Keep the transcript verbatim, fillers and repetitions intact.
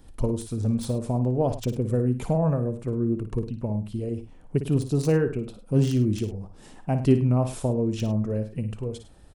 posted himself on the watch at the very corner of the Rue de Petit-Banquier, which was deserted, as usual, and did not follow Jondrette into it.